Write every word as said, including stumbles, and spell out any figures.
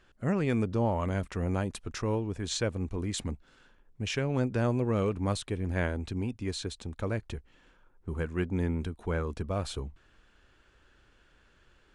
Early in the dawn, after a night's patrol with his seven policemen, Michel went down the road, musket in hand, to meet the assistant collector, who had ridden in to quell Tibasso.